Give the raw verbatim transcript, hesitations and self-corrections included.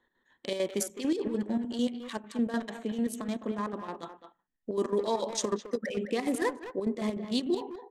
آه تستوي، ونقوم ايه حاطين بقى مقفلين الصينيه كلها على بعضها، والرقاق شوربته بقت جاهزه، وانت هتجيبه